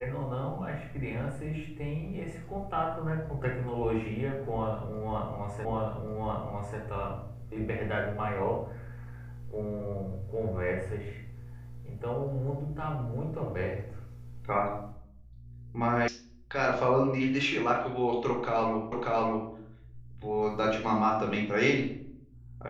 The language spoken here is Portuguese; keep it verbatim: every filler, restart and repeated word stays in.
ou não, as crianças têm esse contato, né, com tecnologia, com a, uma, uma, uma, uma certa liberdade maior, com conversas. Então o mundo está muito aberto. Tá. Mas, cara, falando nele, deixa eu ir lá que eu vou trocá-lo, trocá-lo, vou dar de mamar também para ele.